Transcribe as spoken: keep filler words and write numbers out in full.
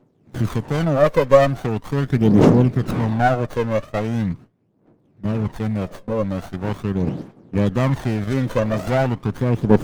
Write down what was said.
תפיסתנו רק אדם שיוצא כדי לשאול את עצמו מה רוצה מהחיים, מה רוצה מעצמו, מהסביבה שלו. לאדם שהבין שהמזל הוא תוצאה של